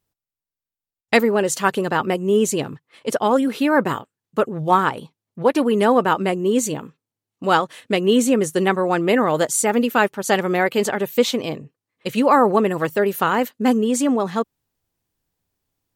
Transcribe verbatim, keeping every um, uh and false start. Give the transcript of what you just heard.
Everyone is talking about magnesium. It's all you hear about. But why? What do we know about magnesium? Well, magnesium is the number one mineral that seventy-five percent of Americans are deficient in. If you are a woman over thirty-five, magnesium will help